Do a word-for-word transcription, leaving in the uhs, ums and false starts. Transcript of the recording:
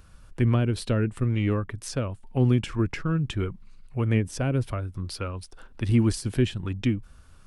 They might have started from New York itself, only to return to it when they had satisfied themselves that he was sufficiently duped.